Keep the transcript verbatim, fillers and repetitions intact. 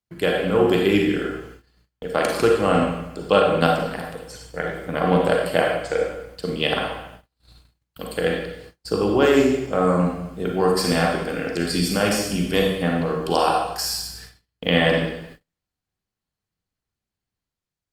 get no behavior. If I click on the button, nothing happens, right? And I want that cat to, to meow. Okay? So the way um, it works in App Inventor, there's these nice event handler blocks. And